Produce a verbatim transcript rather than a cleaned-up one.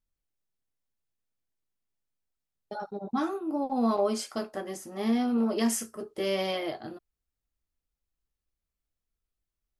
いや、もうマンゴーは美味しかったですね。もう安くて、あの、